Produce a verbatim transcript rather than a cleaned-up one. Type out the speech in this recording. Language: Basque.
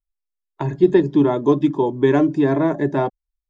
Arkitektura gotiko berantiarra eta